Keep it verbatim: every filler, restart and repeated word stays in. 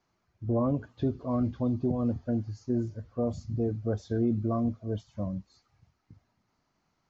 Blanc took on twenty-one apprentices across the Brasserie Blanc restaurants.